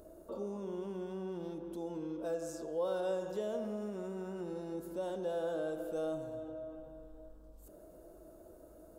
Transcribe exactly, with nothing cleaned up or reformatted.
كنتم أزواجا ثلاثة